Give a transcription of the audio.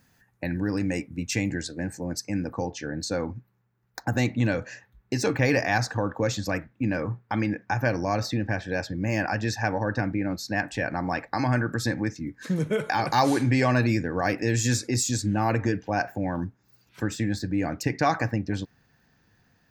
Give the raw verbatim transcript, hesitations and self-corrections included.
and really make be changers of influence in the culture. And so I think, you know, it's okay to ask hard questions. Like, you know, I mean, I've had a lot of student pastors ask me, man, I just have a hard time being on Snapchat. And I'm like, I'm one hundred percent with you. I, I wouldn't be on it either, right? There's just, it's just not a good platform for students to be on. TikTok, I think there's